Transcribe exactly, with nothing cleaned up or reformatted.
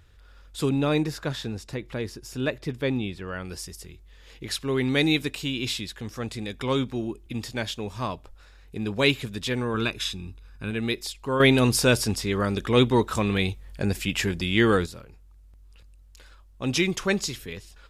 saw nine discussions take place at selected venues around the city, exploring many of the key issues confronting a global international hub in the wake of the general election and amidst growing uncertainty around the global economy and the future of the Eurozone. On June twenty-fifth,